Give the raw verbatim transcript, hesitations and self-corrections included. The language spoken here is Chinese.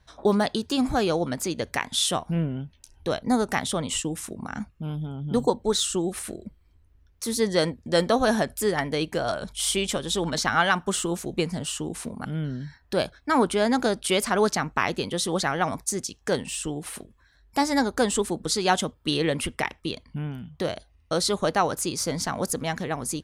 我们一定会有我们自己的感受，嗯，对，那个感受你舒服吗？嗯哼哼，如果不舒服，就是人人都会很自然的一个需求，就是我们想要让不舒服变成舒服嘛，嗯，对。那我觉得那个觉察如果讲白一点，就是我想要让我自己更舒服，但是那个更舒服不是要求别人去改变，嗯，对，而是回到我自己身上，我怎么样可以让我自己